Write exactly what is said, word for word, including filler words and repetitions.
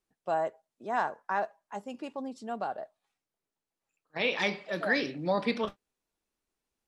but yeah, I, I think people need to know about it. Right. I agree. More people